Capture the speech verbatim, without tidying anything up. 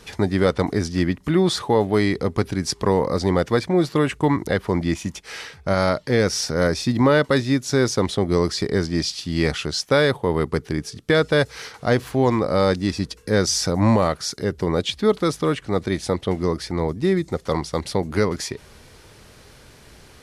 на девятом эс девять плюс, Huawei пи тридцать про занимает восьмую строчку, айфон десять эс седьмая позиция, Samsung Galaxy эс десять и шестая, Huawei пи тридцать пятая, iPhone десять эс Max это у нас четвертая строчка, на третьей Samsung Galaxy Note девять, на втором Samsung Galaxy